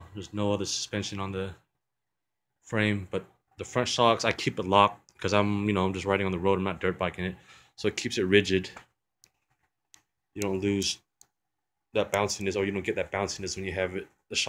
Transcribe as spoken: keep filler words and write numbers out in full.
There's no other suspension on the frame, but the front shocks I keep it locked because I'm, you know, I'm just riding on the road. I'm not dirt biking it, so it keeps it rigid. You don't lose that bounciness, or you don't get that bounciness when you have it the